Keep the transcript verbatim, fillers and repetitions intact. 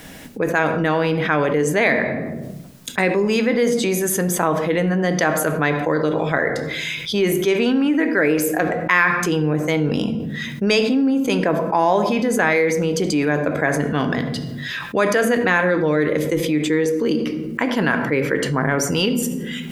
without knowing how it is there. I believe it is Jesus himself hidden in the depths of my poor little heart. He is giving me the grace of acting within me, making me think of all he desires me to do at the present moment. What does it matter, Lord, if the future is bleak? I cannot pray for tomorrow's needs.